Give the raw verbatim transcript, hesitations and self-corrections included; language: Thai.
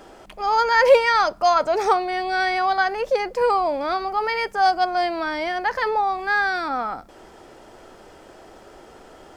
แล้วเวลาที่อยากกอดจะทำยังไงเวลาที่คิดถึงอ่ะมันก็ไม่ได้เจอกันเลยไหมอ่ะได้แค่มองหน้า